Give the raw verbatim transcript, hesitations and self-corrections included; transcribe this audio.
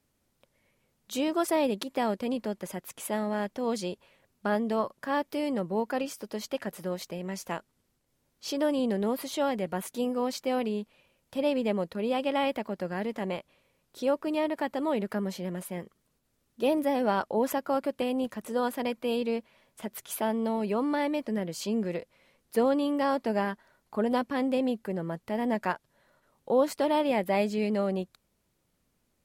じゅうごさいでギターを手に取ったさつきさんは当時、バンドカートゥーンのボーカリストとして活動していました。シドニーのノースショアでバスキングをしており、テレビでも取り上げられたことがあるため、記憶にある方もいるかもしれません。現在は大阪を拠点に活動されているさつきさんのよんまいめとなるシングル、ゾーニングアウトがコロナパンデミックの真っ只中、オーストラリア在住の日